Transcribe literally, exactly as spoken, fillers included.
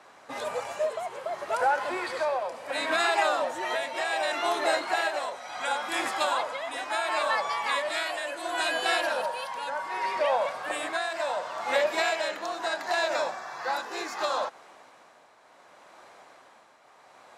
Francisco, primero, que quiere el mundo entero. Francisco, primero, que quiere el mundo entero. Francisco, primero, que quiere el mundo entero. Francisco.